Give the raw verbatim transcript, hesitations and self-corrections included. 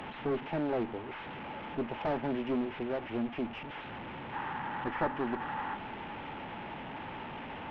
There are ten labels with the five hundred units that represent features, except as the